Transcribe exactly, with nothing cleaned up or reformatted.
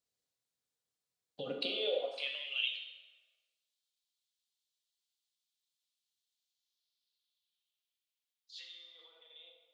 ¿Por qué o por qué no lo haría? Sí,